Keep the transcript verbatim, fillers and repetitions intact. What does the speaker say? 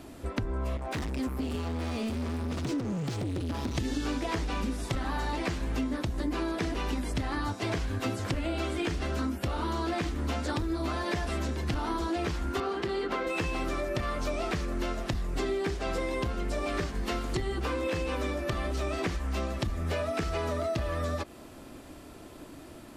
I can feel it. You got me started, nothing on earth can stop it. It's crazy, I'm falling, I don't know what else to call it. Oh, do you believe in magic? Do you, do you, do you, do you believe in magic?